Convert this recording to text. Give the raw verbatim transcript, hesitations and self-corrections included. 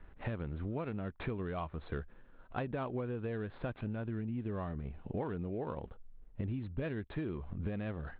Heavens, what an artillery officer! I doubt whether there is such another in either army, or in the world. And he's better, too, than ever.